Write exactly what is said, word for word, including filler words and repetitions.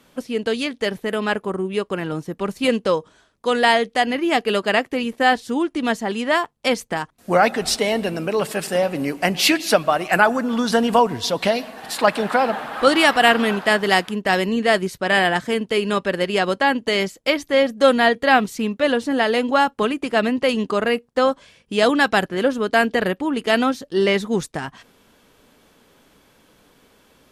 por ciento y el tercero Marco Rubio con el once por ciento. Con la altanería que lo caracteriza, su última salida, esta. Where I could stand in the middle of Fifth Avenue and shoot somebody and I wouldn't lose any voters, okay? It's like incredible. Podría pararme en mitad de la Quinta Avenida, disparar a la gente y no perdería votantes. Este es Donald Trump, sin pelos en la lengua, políticamente incorrecto y a una parte de los votantes republicanos les gusta.